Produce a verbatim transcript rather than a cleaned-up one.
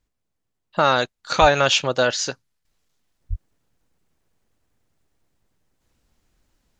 Ha, kaynaşma dersi.